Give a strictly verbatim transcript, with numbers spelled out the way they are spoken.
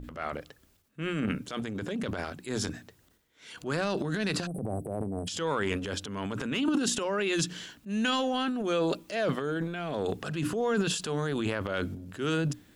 about it. Hmm, something to think about, isn't it? Well, we're going to talk about that in our story in just a moment. The name of the story is No One Will Ever Know. But before the story, we have a good